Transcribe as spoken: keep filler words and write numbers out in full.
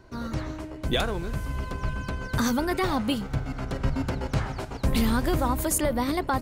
யார் அவங்க? அவங்க தான் அபி. ராகவ் ஆபீஸ்ல வேலை